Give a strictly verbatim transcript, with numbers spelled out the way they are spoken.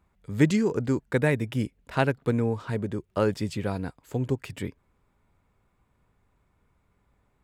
Video ꯑꯗꯨ ꯀꯗꯥꯏꯗꯒꯤ ꯊꯥꯔꯛꯄꯅꯣ ꯍꯥꯏꯕꯗꯨ ꯑꯜ ꯖꯓꯤꯔꯥꯅ ꯐꯣꯡꯗꯣꯛꯈꯤꯗ꯭ꯔꯤ꯫